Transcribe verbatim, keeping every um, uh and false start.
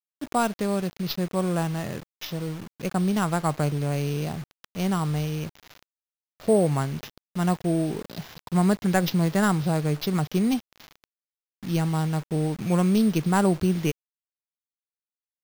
paar teooriat, mis võib olla seal, ega mina väga palju ei, enam ei hoomanud. Ma nagu, kui ma mõtlen tagasi, ma olid enamus aega olid silmad kinni ja ma nagu, mul on mingid mälupildid,